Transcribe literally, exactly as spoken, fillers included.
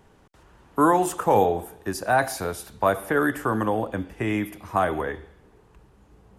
Earls Cove is accessed by ferry terminal and paved highway.